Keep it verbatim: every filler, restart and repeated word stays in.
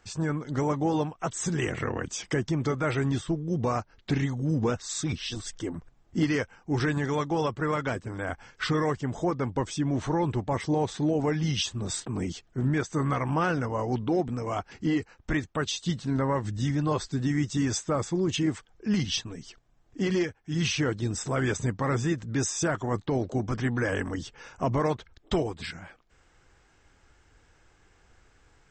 глаголом «отслеживать», каким-то даже не сугубо, тригубо сыщеским. Или уже не глагол, а прилагательное. Широким ходом по всему фронту пошло слово «личностный». Вместо нормального, удобного и предпочтительного в девяноста девяти из ста случаев «личный». Или еще один словесный паразит, без всякого толку употребляемый. Оборот тот же.